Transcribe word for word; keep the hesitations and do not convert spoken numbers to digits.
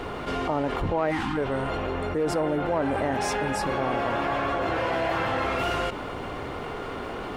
On a quiet river, there's only one S in survival.